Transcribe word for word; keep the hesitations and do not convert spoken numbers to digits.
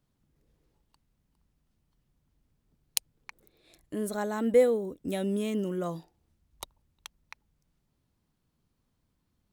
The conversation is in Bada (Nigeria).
Nzralambe o nyamieno lo.